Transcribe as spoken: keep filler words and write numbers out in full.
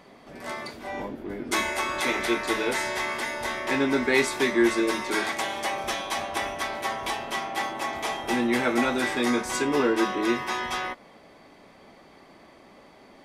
Change it to this. And then the bass figures into it. And then you have another thing that's similar to D.